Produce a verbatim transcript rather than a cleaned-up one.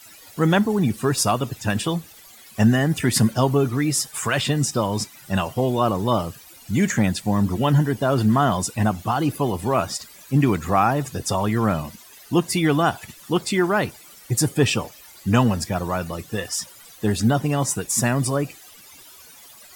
Remember when you first saw the potential? And then, through some elbow grease, fresh installs, and a whole lot of love, you transformed one hundred thousand miles and a body full of rust into a drive that's all your own. Look to your left. Look to your right. It's official. No one's got a ride like this. There's nothing else that sounds like